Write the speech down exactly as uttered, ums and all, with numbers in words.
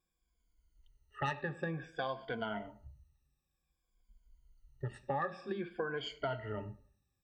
Practicing self-denial. The sparsely furnished bedroom